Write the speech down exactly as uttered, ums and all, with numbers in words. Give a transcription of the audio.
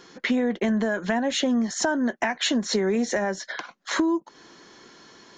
Appeared in the "Vanishing Son" action series as Fu.